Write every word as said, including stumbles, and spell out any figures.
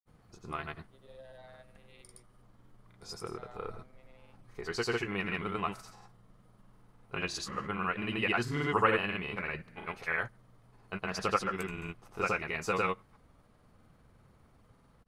This is nine. This is the, the, okay, so six should be an enemy moving left. Then it's just moving right. And yeah, just move right at enemy, and I don't care. And then I start moving to the side again. So, so